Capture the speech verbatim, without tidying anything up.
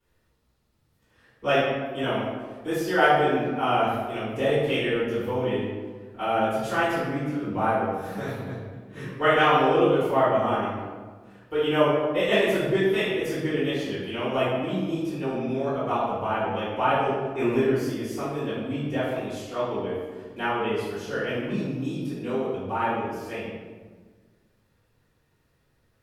Like, you know, this year I've been, uh, you know, dedicated or devoted uh, to trying to read through the Bible. Right now, I'm a little bit far behind. But, you know, and, and it's a good thing. It's a good initiative, you know? Like, we need to know more about the Bible. Like, Bible illiteracy is something that we definitely struggle with nowadays for sure. And we need to know what the Bible is saying.